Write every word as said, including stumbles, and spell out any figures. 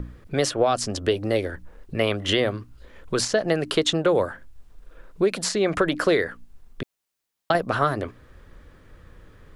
Miss Watson's big nigger, named Jim, was setting in the kitchen door. We could see him pretty clear, because of the light behind him.